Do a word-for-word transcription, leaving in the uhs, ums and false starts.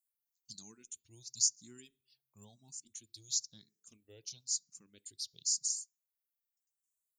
In order to prove this theorem, Gromov introduced a convergence for metric spaces.